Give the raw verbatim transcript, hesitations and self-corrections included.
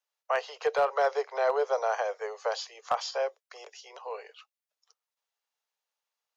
Mae hi gyda'r meddyg newydd yna heddiw, felly falle bydd hi'n hwyr.